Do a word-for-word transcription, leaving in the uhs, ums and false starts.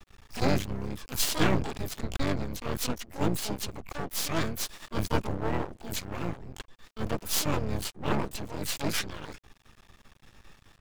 Fosler is astounded his companions by such glimpses of occult science as that the world is round, and that the sun is relatively stationary.